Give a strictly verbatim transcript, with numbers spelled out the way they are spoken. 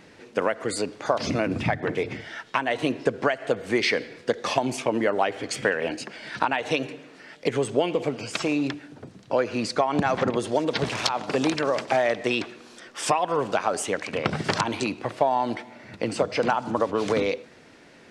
the requisite personal integrity, and I think the breadth of vision that comes from your life experience. And I think it was wonderful to see, oh, he's gone now, but it was wonderful to have the leader, uh, the father of the House here today, and he performed in such an admirable way.